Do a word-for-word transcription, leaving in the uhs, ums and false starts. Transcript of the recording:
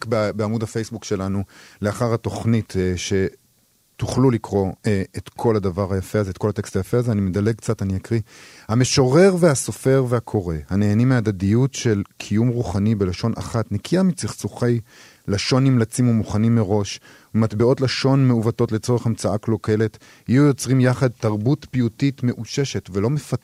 בעמוד הפייסבוק שלנו לאחר התוכנית שתוכלו לקרוא את כל הדבר היפה הזה, את כל הטקסט היפה הזה. אני מדלג קצת, אני אקריא. המשורר והסופר והקורא, הנהנים מהדדיות של קיום רוחני בלשון אחת, נקייה מצחצוחי לשון נמלצים ומוכנים מראש, ומטבעות לשון מעוותות לצורך המצאה קלוקלת, יהיו יוצרים יחד תרבות פיוטית מאוששת ולא מפתחת.